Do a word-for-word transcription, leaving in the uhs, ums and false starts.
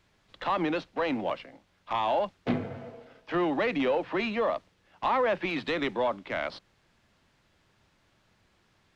Communist brainwashing. How? Through Radio Free Europe. R F E's daily broadcast